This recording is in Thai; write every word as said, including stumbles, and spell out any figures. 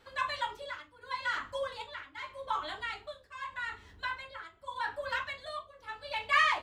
มึงต้องไปลงที่หลานกูด้วยล่ะกูเลี้ยงหลานได้กูบอกแล้วไงมึงคลอดมามาเป็นหลานกูอ่ะกูรับเป็นลูกกูทำก็ยังได้